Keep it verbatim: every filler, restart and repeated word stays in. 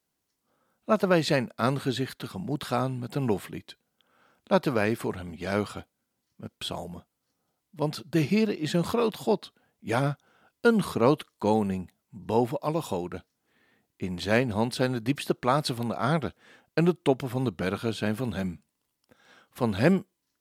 Laten wij zijn aangezicht tegemoet gaan met een loflied. Laten wij voor hem juichen met psalmen. Want de Heere is een groot God, ja, een groot koning boven alle goden. In zijn hand zijn de diepste plaatsen van de aarde en de toppen van de bergen zijn van hem. Van hem